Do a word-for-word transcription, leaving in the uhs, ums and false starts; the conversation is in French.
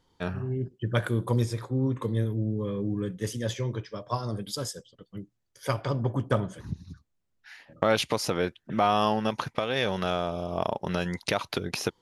Ah. Je sais pas que, combien ça coûte, combien, ou, euh, ou la destination que tu vas prendre, en fait, tout ça, ça, ça peut te faire perdre beaucoup de temps, en fait. Ouais, je pense que ça va être. Bah, on a préparé, on a, on a une carte qui s'appelle